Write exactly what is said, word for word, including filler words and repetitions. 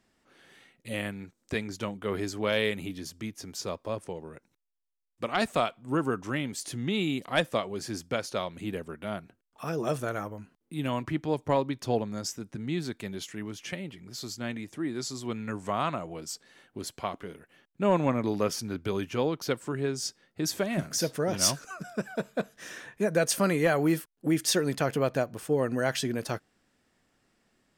and things don't go his way and he just beats himself up over it. But I thought River of Dreams, to me, I thought was his best album he'd ever done. I love that album. You know, and people have probably told him this, that the music industry was changing. This was ninety-three. This is when Nirvana was was popular. No one wanted to listen to Billy Joel except for his his fans. Except for us. You know? Yeah, that's funny. Yeah, we've we've certainly talked about that before, and we're actually going to talk